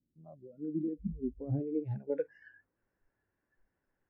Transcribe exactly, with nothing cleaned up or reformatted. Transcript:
මම ගුවන් විදුලියකින් රූපවාහිනියකින් අහනකොට